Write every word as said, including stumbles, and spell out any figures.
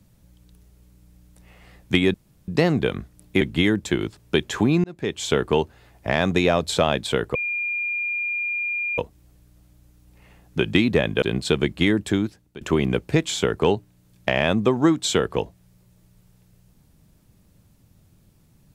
The addendum is a geared tooth between the pitch circle and the outside circle. The dedendum of a geared tooth between the pitch circle and the root circle.